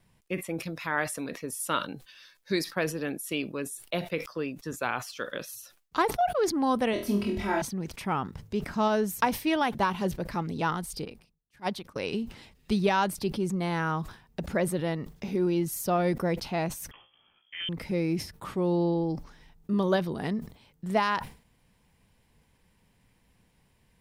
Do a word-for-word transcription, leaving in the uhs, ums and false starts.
it's in comparison with his son, whose presidency was epically disastrous. I thought it was more that it's in comparison with Trump, because I feel like that has become the yardstick. Tragically, the yardstick is now a president who is so grotesque, uncouth, cruel, malevolent that